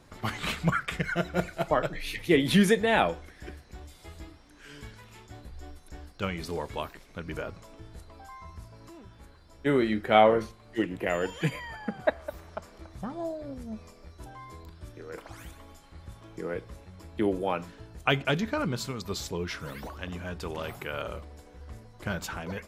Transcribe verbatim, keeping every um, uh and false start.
Partnership. Yeah, use it now. Don't use the warp block. That'd be bad. Do it, you coward. Do it, you coward. Do it. Do it. Do a one. I, I do kind of miss when it was the slow shroom, and you had to, like, uh, kind of time it